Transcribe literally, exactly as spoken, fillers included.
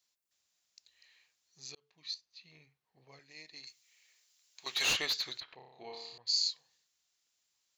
запусти валерий путешествует по космосу